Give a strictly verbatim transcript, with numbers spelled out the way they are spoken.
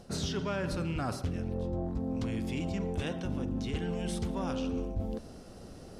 сшибаются насмерть. Мы видим это в отдельную скважину.